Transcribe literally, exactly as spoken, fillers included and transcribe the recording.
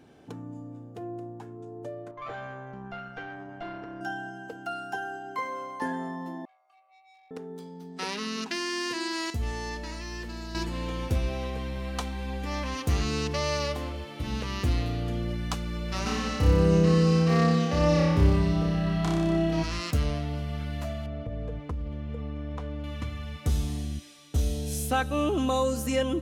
Sắc màu diên